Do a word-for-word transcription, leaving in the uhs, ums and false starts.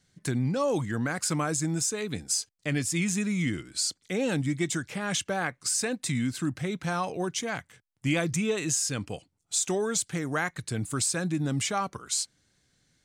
to know you're maximizing the savings. And it's easy to use. And you get your cash back sent to you through PayPal or check. The idea is simple. Stores pay Rakuten for sending them shoppers.